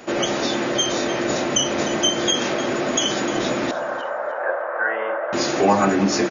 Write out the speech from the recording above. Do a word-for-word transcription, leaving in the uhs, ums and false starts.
four hundred sixty.